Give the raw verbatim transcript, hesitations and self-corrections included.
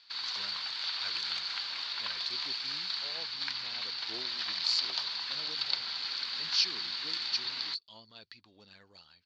Yeah, I remember. And I took with me all he had of gold and silver, and I went home. And surely great joy was on my people when I arrived.